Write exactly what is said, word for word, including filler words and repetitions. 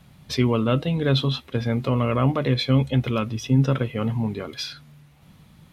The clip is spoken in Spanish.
La desigualdad de ingresos presenta una gran variación entre las distintas regiones mundiales.